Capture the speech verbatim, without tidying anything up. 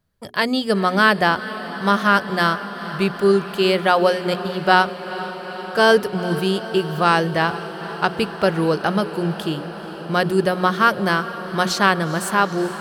ꯑꯅꯤꯒ ꯃꯉꯥꯗ ꯃꯍꯥꯛꯅ ꯕꯤꯄꯨꯜ ꯀꯦ ꯔꯥꯋꯜꯅ ꯏꯕ ꯀꯜꯠ ꯃꯨꯚꯤ ꯏꯛꯕꯥꯜꯗ ꯑꯄꯤꯛꯄ ꯔꯣꯜ ꯑꯃ ꯀꯨꯝꯈꯤ, ꯃꯗꯨꯗ ꯃꯍꯥꯛꯅ ꯃꯁꯥꯅ ꯃꯁꯥꯕꯨ